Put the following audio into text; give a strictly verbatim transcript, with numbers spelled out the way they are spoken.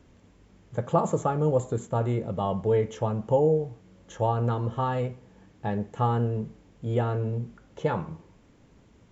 The class assignment was to study about Boey Chuan Poh, Chua Nam Hai, and Tan Ean Kiam.